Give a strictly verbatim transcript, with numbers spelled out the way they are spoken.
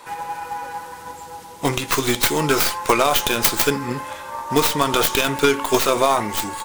Um die Position des Polarsterns zu finden, muss man das Sternbild Großer Wagen suchen.